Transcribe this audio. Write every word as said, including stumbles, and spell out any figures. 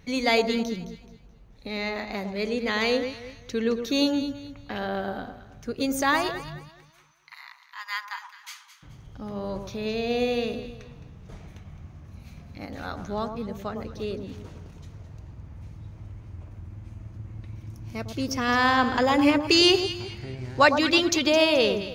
really lighting, yeah, and very nice to looking uh, to inside. Okay, and uh, walk in the front again. Happy time, Alan. Happy? What you doing today?